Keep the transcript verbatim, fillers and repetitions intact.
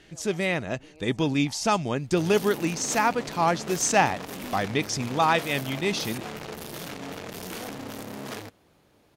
In Savannah, they believe someone deliberately sabotaged the set by mixing live ammunition